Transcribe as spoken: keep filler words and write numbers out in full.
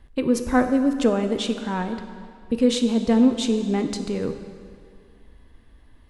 It was partly with joy that she cried, because she had done what she had meant to do.